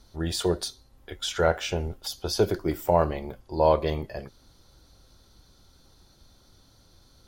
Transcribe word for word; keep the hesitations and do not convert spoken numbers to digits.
resource extraction, specifically farming, logging, and